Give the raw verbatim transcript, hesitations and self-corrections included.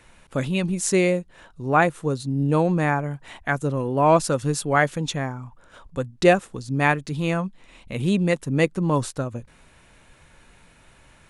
For him, he said, life was no matter after the loss of his wife and child, but death was matter to him, and he meant to make the most of it.